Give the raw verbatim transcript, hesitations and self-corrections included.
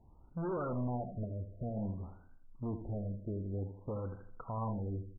You are not my friend, repented Woodford calmly.